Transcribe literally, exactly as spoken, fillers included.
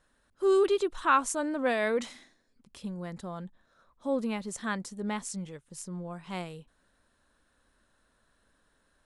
"Who did you pass on the road?" the king went on, holding out his hand to the messenger for some more hay.